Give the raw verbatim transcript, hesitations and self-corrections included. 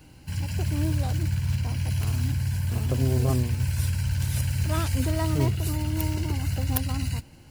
Atuk ngulon, kata-kata. Atuk ngulon. Ra, gelang atuk ngulon, atuk ngulon.